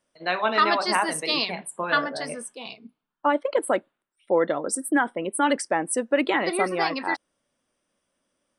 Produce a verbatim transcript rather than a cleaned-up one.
And I want to know what happened, but you can't spoil it, How much right? is this game? Oh, I think it's like four dollars. It's nothing. It's not expensive, but again, but it's on the iPad.